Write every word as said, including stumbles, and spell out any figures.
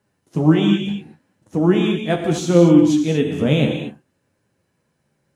three, three episodes in advance.